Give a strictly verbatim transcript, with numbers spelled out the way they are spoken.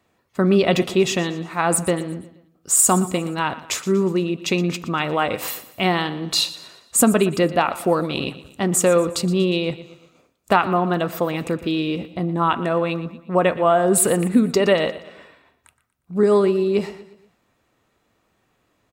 For me, education has been something that truly changed my life, and somebody did that for me. And so to me, that moment of philanthropy and not knowing what it was and who did it really